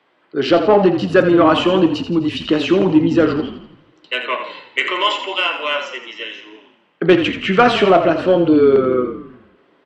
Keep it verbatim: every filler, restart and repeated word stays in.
J'apporte des petites améliorations, des petites modifications ou des mises à jour. D'accord. Mais comment je pourrais avoir ces mises à jour? Eh ben, tu, tu vas sur la plateforme de,